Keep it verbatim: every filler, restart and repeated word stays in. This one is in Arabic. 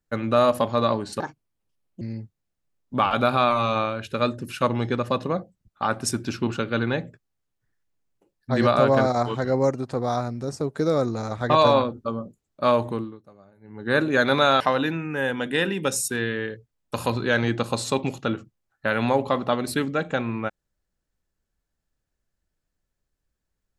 كان ده فرهدة أوي الصراحة. مم. بعدها اشتغلت في شرم كده فترة، قعدت ست شهور شغال هناك. دي حاجة بقى كانت تبع حاجة برضو تبع هندسة وكده ولا حاجة اه تانية؟ طبعا. اه كله طبعا، يعني المجال، يعني انا حوالين مجالي بس، تخص... يعني تخصصات مختلفة. يعني الموقع بتاع بني سويف ده كان